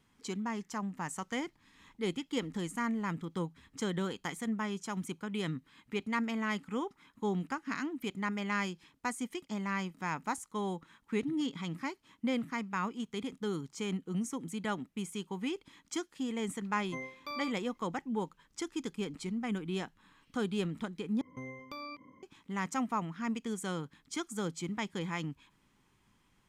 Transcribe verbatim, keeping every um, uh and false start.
chuyến bay trong và sau Tết. Để tiết kiệm thời gian làm thủ tục, chờ đợi tại sân bay trong dịp cao điểm, Vietnam Airlines Group gồm các hãng Vietnam Airlines, Pacific Airlines và Vasco khuyến nghị hành khách nên khai báo y tế điện tử trên ứng dụng di động pê xê Covid trước khi lên sân bay. Đây là yêu cầu bắt buộc trước khi thực hiện chuyến bay nội địa. Thời điểm thuận tiện nhất là trong vòng hai mươi tư giờ trước giờ chuyến bay khởi hành.